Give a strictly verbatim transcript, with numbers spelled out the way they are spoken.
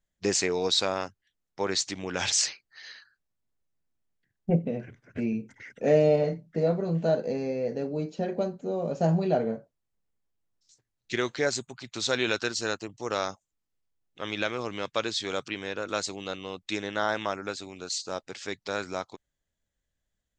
deseosa por estimularse. Sí. Eh, te iba a preguntar, eh, ¿The Witcher cuánto? O sea, es muy larga. Creo que hace poquito salió la tercera temporada. A mí la mejor me pareció la primera, la segunda no tiene nada de malo, la segunda está perfecta, es la... co-